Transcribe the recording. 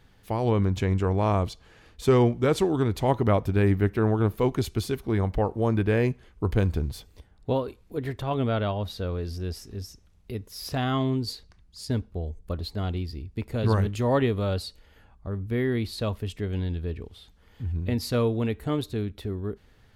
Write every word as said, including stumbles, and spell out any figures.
follow him and change our lives. So that's what we're going to talk about today, Victor, and we're going to focus specifically on part one today, repentance. Well, what you're talking about also is this, is it sounds simple, but it's not easy, because right. the majority of us are very selfish-driven individuals. Mm-hmm. And so when it comes to, to re-